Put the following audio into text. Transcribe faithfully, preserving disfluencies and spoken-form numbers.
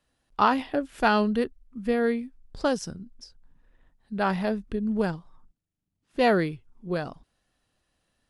I have found it very pleasant, and I have been well, very well.